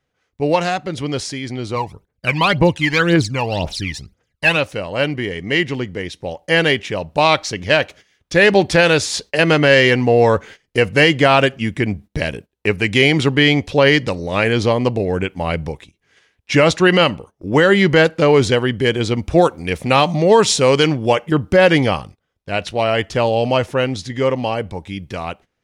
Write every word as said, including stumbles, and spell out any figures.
But what happens when the season is over? At MyBookie, there is no off-season. N F L, N B A, Major League Baseball, N H L, boxing, heck, table tennis, M M A, and more. If they got it, you can bet it. If the games are being played, the line is on the board at MyBookie. Just remember, where you bet, though, is every bit as important, if not more so than what you're betting on. That's why I tell all my friends to go to my bookie dot